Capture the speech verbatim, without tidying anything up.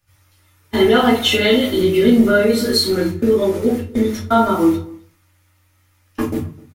À l'heure actuelle, les Green Boys sont le plus grand groupe ultra-marocain.